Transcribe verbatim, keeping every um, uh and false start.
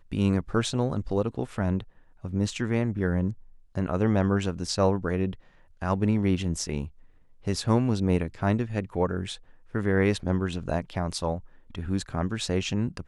being a personal and political friend of Mister Van Buren and other members of the celebrated Albany Regency. His home was made a kind of headquarters for various members of that council, to whose conversation the